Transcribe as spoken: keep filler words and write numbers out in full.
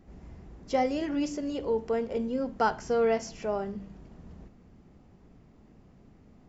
Jaleel recently opened a new Bakso restaurant